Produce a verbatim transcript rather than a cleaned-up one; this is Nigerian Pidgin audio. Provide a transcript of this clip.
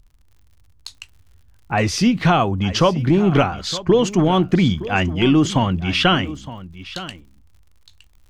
I see cow dey chop green grass close to one tree and yellow sun dey shine.